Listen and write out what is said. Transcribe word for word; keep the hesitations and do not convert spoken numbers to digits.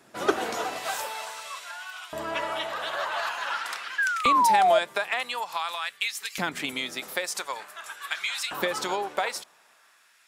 In Tamworth, the annual highlight is the Country Music Festival, a music festival based